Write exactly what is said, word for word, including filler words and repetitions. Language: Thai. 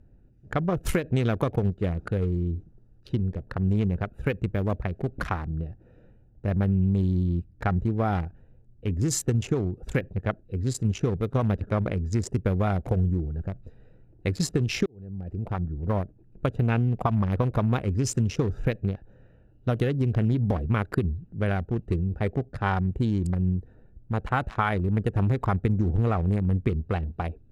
คำว่า threat นี่เราก็คงจะเคยชินกับคำนี้นะครับ threat ที่แปลว่าภัยคุกคามเนี่ยแต่มันมีคำที่ว่า existential threat นะครับ existential ก็มาจากคำว่า exist ที่แปลว่าคงอยู่นะครับ existential เนี่ยหมายถึงความอยู่รอดเพราะฉะนั้นความหมายของคำว่า existential threat เนี่ยเราจะได้ยินคำนี้บ่อยมากขึ้นเวลาพูดถึงภัยคุกคามที่มันมาท้าทายหรือมันจะทำให้ความเป็นอยู่ของเราเนี่ยมันเปลี่ยนแปลงไป